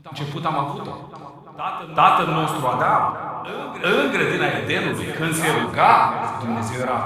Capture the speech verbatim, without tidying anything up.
Început am avut-o. Tatăl nostru Adam, în grădina Edenului, când se ruga, Dumnezeu era